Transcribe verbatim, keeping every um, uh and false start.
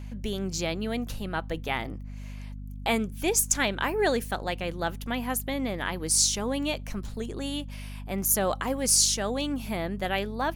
being genuine came up again. And this time I really felt like I loved my husband and I was showing it completely. And so I was showing him that I loved